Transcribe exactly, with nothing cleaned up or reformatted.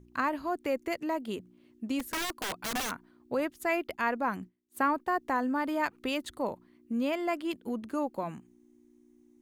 ᱟᱨᱦᱚᱸ ᱛᱮᱛᱮᱫ ᱞᱟᱹᱜᱤᱫ ᱫᱤᱥᱣᱟᱹ ᱠᱚ ᱟᱢᱟᱜ ᱳᱭᱮᱵᱽᱥᱟᱭᱤᱴ ᱟᱨᱵᱟᱝ ᱥᱟᱣᱛᱟ ᱛᱟᱞᱢᱟ ᱨᱮᱭᱟᱜ ᱯᱮᱡᱽ ᱠᱚ ᱧᱮᱞ ᱞᱟᱹᱜᱤᱫ ᱩᱫᱽᱜᱟᱹᱣ ᱠᱚᱢ ᱾